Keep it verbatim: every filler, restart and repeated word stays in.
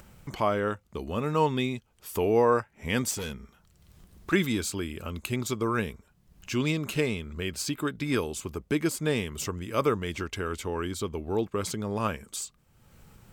Vampire, the one and only Thor Hansen. Previously on Kings of the Ring, Julian Kane made secret deals with the biggest names from the other major territories of the World Wrestling Alliance.